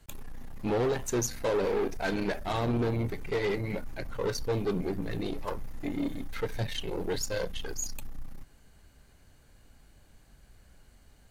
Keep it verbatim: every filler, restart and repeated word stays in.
More letters followed, and Arnhem became a correspondent with many of the professional researchers.